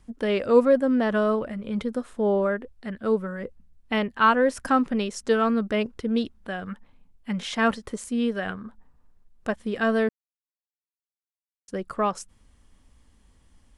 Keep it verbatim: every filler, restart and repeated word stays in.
They over the meadow and into the ford and over it, and Otter's company stood on the bank to meet them, and shouted to see them. But the others, they crossed.